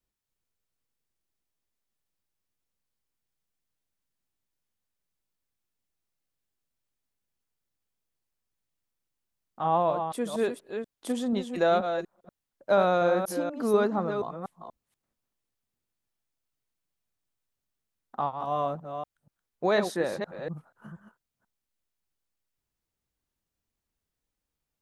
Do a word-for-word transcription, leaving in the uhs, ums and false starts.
哦，就是呃，就是你的呃亲哥他们吗？哦，我也是。